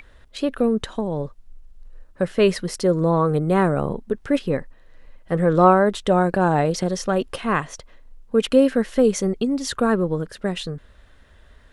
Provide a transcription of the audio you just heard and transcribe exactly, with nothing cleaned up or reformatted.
She had grown tall. Her face was still long and narrow, but prettier, and her large dark eyes had a slight cast, which gave her face an indescribable expression.